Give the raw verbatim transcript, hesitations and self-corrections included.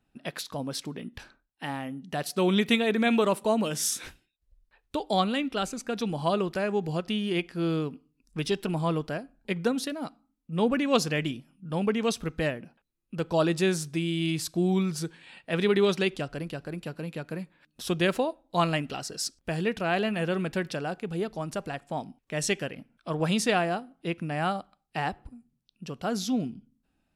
ex-commerce student, and that's the only thing I remember of commerce. तो online classes का जो माहौल होता है वो बहुत ही एक विचित्र माहौल होता है. एकदम से ना nobody was ready, nobody was prepared. The colleges, the schools, everybody was like क्या करें क्या करें क्या करें क्या करें. So therefore online classes. पहले ट्रायल एंड एरर मेथड चला कि भैया कौन सा प्लेटफॉर्म कैसे करें, और वहीं से आया एक नया ऐप जो था Zoom.